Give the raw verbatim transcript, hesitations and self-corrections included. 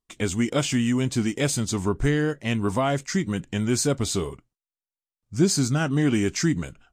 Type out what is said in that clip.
as we usher you into the essence of Repair and Revive treatment in this episode. This is not merely a treatment,